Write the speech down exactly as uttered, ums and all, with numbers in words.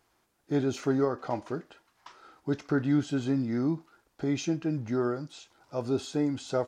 It is for your comfort, which produces in you patient endurance of the same suffering